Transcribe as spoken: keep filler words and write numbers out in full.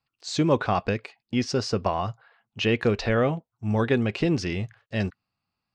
Sumo Kopic, Issa Sabah, Jake Otero, Morgan McKenzie, and